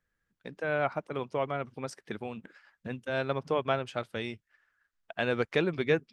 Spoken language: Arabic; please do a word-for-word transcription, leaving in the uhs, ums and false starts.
انت حتى لما بتقعد معانا بتكون ماسك التليفون. انت لما بتقعد معانا مش عارفه ايه. انا بتكلم بجد.